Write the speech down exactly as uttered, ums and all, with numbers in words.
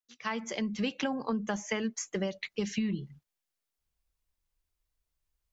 Persönlichkeitsentwicklung und das Selbstwertgefühl.